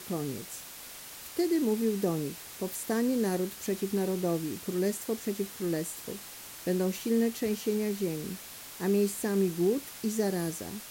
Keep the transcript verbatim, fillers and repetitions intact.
Koniec. Wtedy mówił do nich: powstanie naród przeciw narodowi, królestwo przeciw królestwu. Będą silne trzęsienia ziemi, a miejscami głód i zaraza.